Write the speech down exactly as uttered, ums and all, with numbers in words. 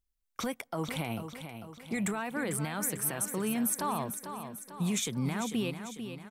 Click OK. Your driver is now successfully installed. You should now be